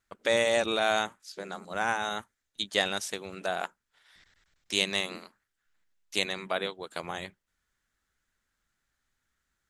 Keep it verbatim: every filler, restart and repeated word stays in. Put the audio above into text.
Perla, su enamorada, y ya en la segunda tienen, tienen varios guacamayos.